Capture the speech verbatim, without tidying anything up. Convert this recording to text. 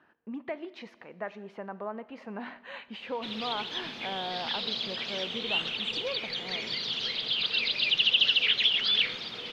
металлической, даже если она была написана еще на э, обычных э, деревянных инструментах.